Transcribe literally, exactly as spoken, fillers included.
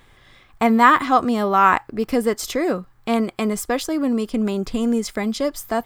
And that helped me a lot because it's true. And and especially when we can maintain these friendships, that